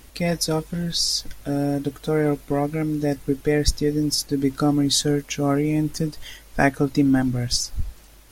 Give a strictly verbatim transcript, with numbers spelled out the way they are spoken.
CADS offers a doctoral program that prepares students to become research-oriented faculty members.